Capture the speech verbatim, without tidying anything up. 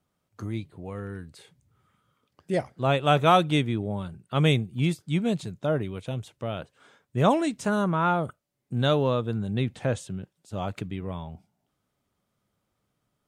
Greek words. Yeah. Like, like I'll give you one. I mean, you you mentioned thirty, which I'm surprised. The only time I know of in the New Testament, so I could be wrong,